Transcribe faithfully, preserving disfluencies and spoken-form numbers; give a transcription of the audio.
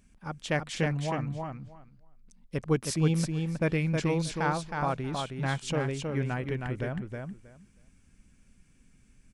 Objection one. It would it seem, seem that angels, that angels have bodies naturally, naturally united, united to them. To them.